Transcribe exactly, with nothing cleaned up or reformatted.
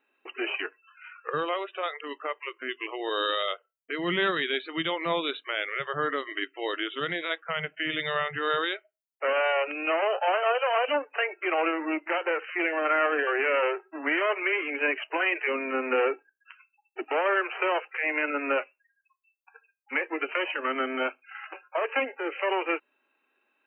this year. Earl, I was talking to a couple of people who were, uh, they were leery. They said, we don't know this man. We never heard of him before. Is there any of that kind of feeling around your area? Uh, no, I, I, don't, I don't think, you know, we've got that feeling around our area. We had meetings and explained to him, and the, the bar himself came in and uh, met with the fishermen, and uh, I think the fellows is